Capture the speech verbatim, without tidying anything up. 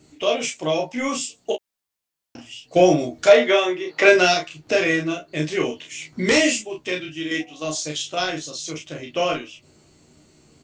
territórios próprios, como Kaigang, Krenak, Terena, entre outros. Mesmo tendo direitos ancestrais a seus territórios,